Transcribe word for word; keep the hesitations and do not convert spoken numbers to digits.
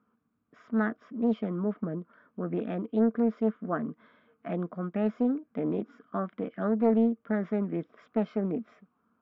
Smart Nation movement will be an inclusive one, encompassing the needs of the elderly person with special needs.